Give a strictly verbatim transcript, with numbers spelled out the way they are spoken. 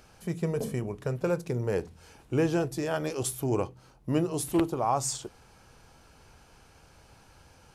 في كلمة فيبل كان ثلاث كلمات. ليجند يعني أسطورة، من أسطورة العصر